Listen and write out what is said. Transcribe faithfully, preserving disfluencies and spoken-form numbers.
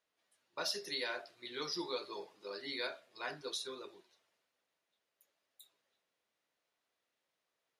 Va ser triat millor jugador de la lliga l'any del seu debut.